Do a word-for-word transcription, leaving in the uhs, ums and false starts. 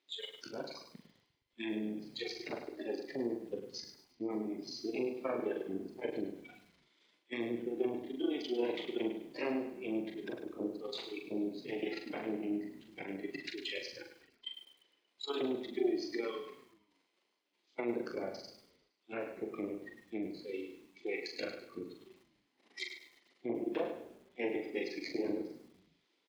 And just like it has come with us, one is looking further and threatening. And what we're going to do is we're actually going to turn into the control so we can say it's binding to bind it to just that. So what we need to do is go from the class, right click on it, and say create start control. And with that, and it basically